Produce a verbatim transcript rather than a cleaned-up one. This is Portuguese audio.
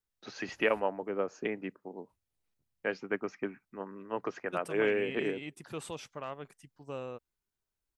do sistema, uma coisa assim, tipo, gajo até conseguia, não, não conseguia nada. Eu também, eu, eu, eu, e, tipo, eu só esperava que tipo da